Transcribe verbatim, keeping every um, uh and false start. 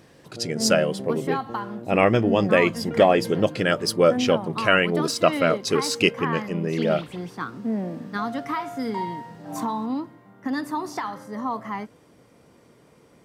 marketing and sales probably. And I remember one day some guys were knocking out this workshop and carrying all the stuff out to a skip in the in the. Uh,